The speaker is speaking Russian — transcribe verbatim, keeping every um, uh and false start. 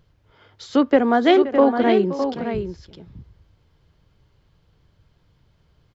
супермодель по украински